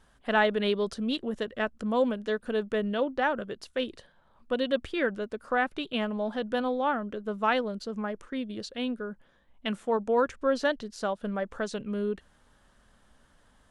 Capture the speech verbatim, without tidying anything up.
Had I been able to meet with it at the moment, there could have been no doubt of its fate, but it appeared that the crafty animal had been alarmed at the violence of my previous anger, and forbore to present itself in my present mood.